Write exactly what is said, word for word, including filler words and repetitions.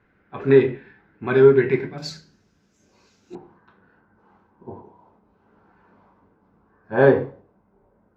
अपने मरे हुए बेटे के पास। है